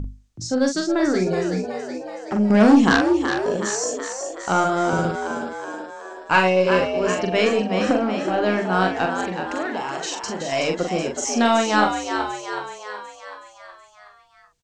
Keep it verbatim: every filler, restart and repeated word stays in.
So this is my reading. I'm really happy with this. Uh, I was debating whether or not I was gonna DoorDash today because it's snowing out.